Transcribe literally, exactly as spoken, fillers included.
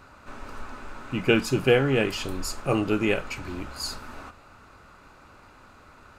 You go to Variations under the Attributes.